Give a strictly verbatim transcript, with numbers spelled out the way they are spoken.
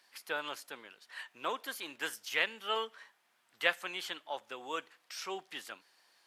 external stimulus. Notice in this general definition of the word tropism,